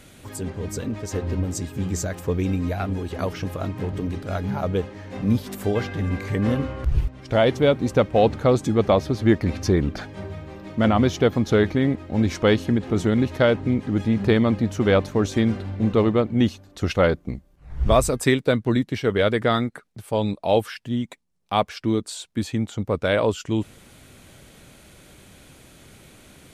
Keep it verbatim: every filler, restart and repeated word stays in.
achtzehn Prozent, das hätte man sich, wie gesagt, vor wenigen Jahren, wo ich auch schon Verantwortung getragen habe, nicht vorstellen können. Streitwert ist der Podcast über das, was wirklich zählt. Mein Name ist Stefan Zöchling und ich spreche mit Persönlichkeiten über die Themen, die zu wertvoll sind, um darüber nicht zu streiten. Was erzählt dein politischer Werdegang von Aufstieg, Absturz bis hin zum Parteiausschluss?